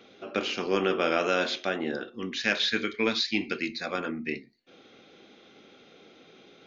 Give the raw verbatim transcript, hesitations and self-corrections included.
Per segona vegada a Espanya, on certs cercles simpatitzaven amb ell.